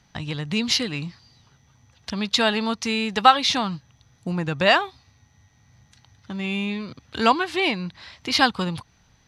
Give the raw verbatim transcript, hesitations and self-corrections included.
הילדים שלי תמיד שואלים אותי, דבר ראשון, הוא מדבר? אני לא מבין. תשאל קודם